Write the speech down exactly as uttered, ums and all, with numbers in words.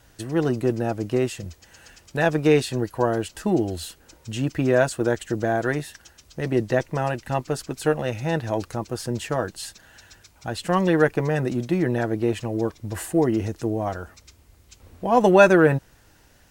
Really good navigation. Navigation requires tools, G P S with extra batteries, maybe a deck-mounted compass, but certainly a handheld compass and charts. I strongly recommend that you do your navigational work before you hit the water. While the weather in